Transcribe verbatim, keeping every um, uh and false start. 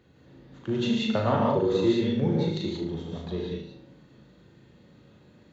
включить канал карусель мультики буду смотреть